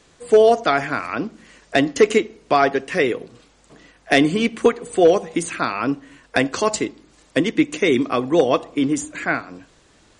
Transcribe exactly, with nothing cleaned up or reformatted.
forth thy hand, and take it by the tail. And he put forth his hand, and caught it, and it became a rod in his hand.